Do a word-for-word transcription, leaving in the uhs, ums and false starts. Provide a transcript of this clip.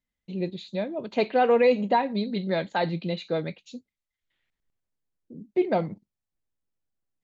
diye düşünüyorum ama tekrar oraya gider miyim bilmiyorum sadece güneş görmek için. Bilmiyorum.